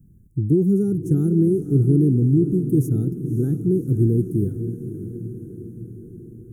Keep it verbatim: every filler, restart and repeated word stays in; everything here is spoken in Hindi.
दो हज़ार चार में उन्होंने मम्मूटी के साथ ब्लैक में अभिनय किया।